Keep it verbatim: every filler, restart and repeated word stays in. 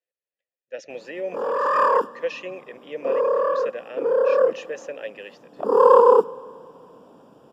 Das Museum wurde von Mark Kösching im ehemaligen Kloster der Armen Schulschwestern eingerichtet.